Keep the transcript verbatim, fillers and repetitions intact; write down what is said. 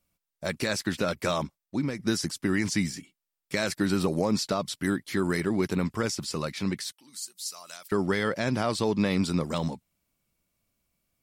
At Caskers dot com, we make this experience easy. Caskers is a one-stop spirit curator with an impressive selection of exclusive, sought-after, rare, and household names in the realm of